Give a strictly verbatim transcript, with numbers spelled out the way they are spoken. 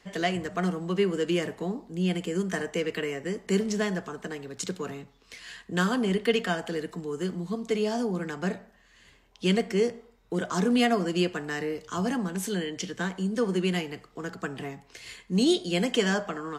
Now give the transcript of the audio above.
இந்த பணம் ரொம்பவே உதவியாக இருக்கும். நீ எனக்கு எதுவும் தர தேவை கிடையாது, தெரிஞ்சுதான் இந்த பணத்தை நான் இங்கே வச்சுட்டு போகிறேன். நான் நெருக்கடி காலத்தில் இருக்கும்போது முகம் தெரியாத ஒரு நபர் எனக்கு ஒரு அருமையான உதவியை பண்ணாரு. அவரை மனசில் நினச்சிட்டு தான் இந்த உதவியை நான் எனக்கு உனக்கு பண்ணுறேன். நீ எனக்கு ஏதாவது பண்ணணும்